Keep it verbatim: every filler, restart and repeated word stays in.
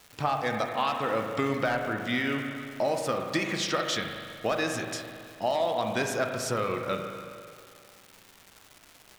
and the author of Boom Bap Review. Also, deconstruction. What is it? All on this episode of